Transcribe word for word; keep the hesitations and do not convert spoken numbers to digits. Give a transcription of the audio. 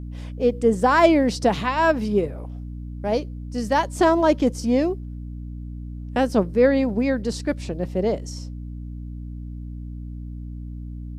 It desires to have you, right? Does that sound like it's you? That's a very weird description if it is.